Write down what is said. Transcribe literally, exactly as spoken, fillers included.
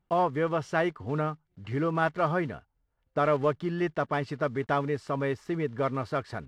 अव्यावसायिक हुन ढिलो मात्र होइन, तर वकिलले तपाईँसित बिताउने समय सीमित गर्न सक्छन्।